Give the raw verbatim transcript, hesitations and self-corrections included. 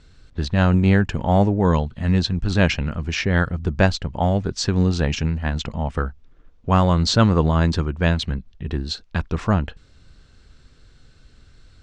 is now near to all the world and is in possession of a share of the best of all that civilization has to offer, while on some of the lines of advancement it is at the front.